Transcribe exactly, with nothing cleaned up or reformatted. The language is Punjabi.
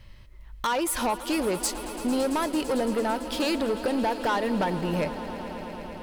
ਆਈਸ ਹਾਕੀ ਵਿੱਚ ਨਿਯਮਾਂ ਦੀ ਉਲੰਘਣਾ ਖੇਡ ਰੁਕਣ ਦਾ ਕਾਰਨ ਬਣਦੀ ਹੈ।